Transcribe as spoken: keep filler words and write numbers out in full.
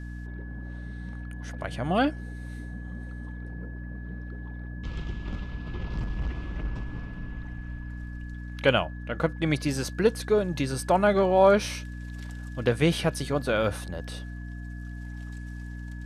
Speicher mal. Genau. Da kommt nämlich dieses Blitzge, dieses Donnergeräusch. Und der Weg hat sich uns eröffnet.